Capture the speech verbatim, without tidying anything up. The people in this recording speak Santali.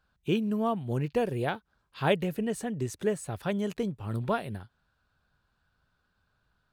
ᱤᱧ ᱱᱚᱶᱟ ᱢᱚᱱᱤᱴᱚᱨ ᱨᱮᱭᱟᱜ ᱦᱟᱭ ᱰᱮᱯᱷᱤᱱᱤᱥᱚᱱ ᱰᱤᱥᱯᱞᱮ ᱥᱟᱯᱷᱟᱭ ᱧᱮᱞᱛᱮᱧ ᱵᱷᱟᱹᱲᱩᱢᱵᱷᱟᱜ ᱮᱱᱟ ᱾